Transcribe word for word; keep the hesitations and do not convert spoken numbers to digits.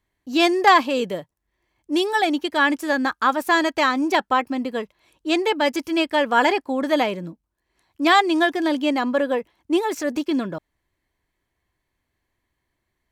എന്താ ഹേ ഇത്! നിങ്ങൾ എനിക്ക് കാണിച്ചുതന്ന അവസാനത്തെ അഞ്ച് അപ്പാർട്ട്മെന്റുകൾ എൻറെ ബജറ്റിനേക്കാൾ വളരെ കൂടുതലായിരുന്നു. ഞാൻ നിങ്ങൾക്ക് നൽകിയ നമ്പറുകൾ നിങ്ങൾ ശ്രദ്ധിക്കുന്നുണ്ടോ?